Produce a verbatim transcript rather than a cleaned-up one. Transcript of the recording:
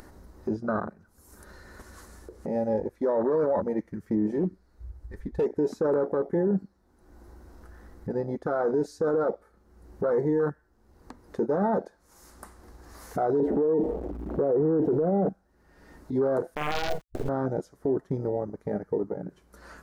is nine. And if y'all really want me to confuse you, if you take this setup up here, and then you tie this setup right here to that, tie this rope right here to that, you add five to nine, that's a fourteen to one mechanical advantage.